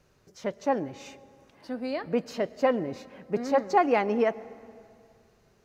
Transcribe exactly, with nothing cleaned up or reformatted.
بتشتشلنش. شو هي؟ بتشتشلنش. بتشتشل يعني هي